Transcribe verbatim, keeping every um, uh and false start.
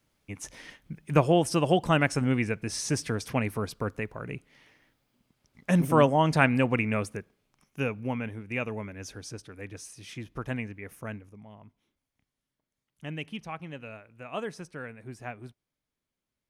It's the whole, so the whole climax of the movie is at this sister's twenty-first birthday party. And mm-hmm. for a long time, nobody knows that the woman who, the other woman is her sister. They just, she's pretending to be a friend of the mom. And they keep talking to the, the other sister and who's, ha- who's